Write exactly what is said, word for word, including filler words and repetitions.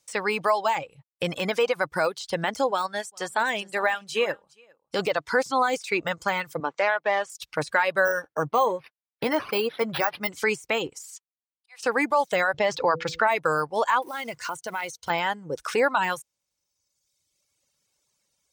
Cerebral Way, an innovative approach to mental wellness designed around you. You'll get a personalized treatment plan from a therapist, prescriber, or both in a safe and judgment-free space. Your Cerebral therapist or prescriber will outline a customized plan with clear milestones.